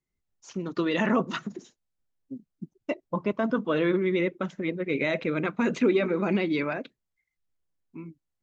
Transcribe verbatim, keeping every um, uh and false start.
si no tuviera ropa? ¿O qué tanto podré vivir mi vida sabiendo que cada que va una patrulla me van a llevar? Mm.